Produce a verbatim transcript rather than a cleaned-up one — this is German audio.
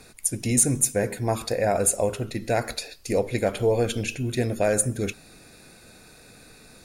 Zu diesem Zweck machte er als Autodidakt die obligatorischen Studienreisen durch